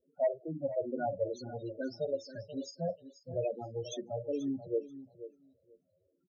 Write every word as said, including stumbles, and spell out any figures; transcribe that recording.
càlcul dependrà de les necessitats de l'estatista i de la complexitat del microorganisme.